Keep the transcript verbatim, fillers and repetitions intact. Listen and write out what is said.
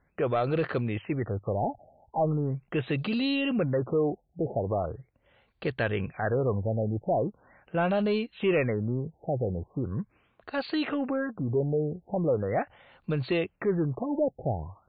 गोबां रोखोमनि सिबिथायफोरा आंनि गोसो गिलिर मोननायखौ बोखारबाय। केटारिं आरो रंजानायनिफ्राय लानानै जिरायनायनि साजायनायसिम गासैखौबो दिदोमै सामलायनाया मोनसे गोजोनथाव बाथ्रा।